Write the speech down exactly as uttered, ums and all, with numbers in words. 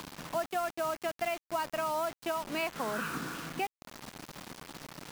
ocho ocho ocho, tres cuatro ocho, mejor.